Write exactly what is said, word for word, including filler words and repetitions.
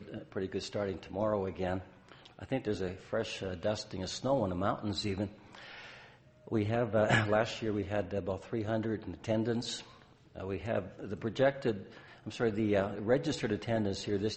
a pretty good starting tomorrow again. I think there's a fresh uh, dusting of snow on the mountains even. We have, uh, last year we had about three hundred in attendance. Uh, we have the projected, I'm sorry, the uh, registered attendance here this